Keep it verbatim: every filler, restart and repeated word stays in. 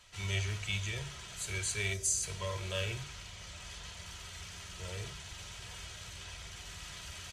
measure कीजिए. So let's say it's about nine, right?